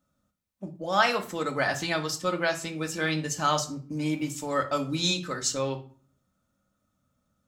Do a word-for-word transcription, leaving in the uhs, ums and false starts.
While photographing, I was photographing with her in this house maybe for a week or so.